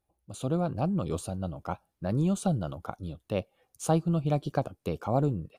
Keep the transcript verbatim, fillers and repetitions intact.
それは何の予算なのか、何予算なのかによって、財布の開き方って変わるんで